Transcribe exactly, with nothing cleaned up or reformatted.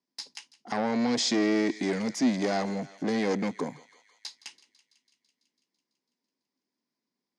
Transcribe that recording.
Àwọn ọmọ ṣe ìrántí ìyá wọn lẹ́yìn ọdún kan.